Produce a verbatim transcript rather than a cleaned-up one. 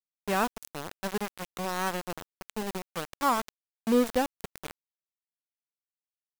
The officer, evidently glad of an opportunity for a talk, moved up to him.